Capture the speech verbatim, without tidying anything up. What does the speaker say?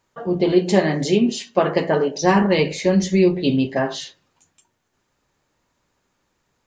Utilitzen enzims per catalitzar reaccions bioquímiques.